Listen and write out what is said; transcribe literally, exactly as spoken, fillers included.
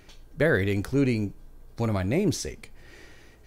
buried, including one of my namesake.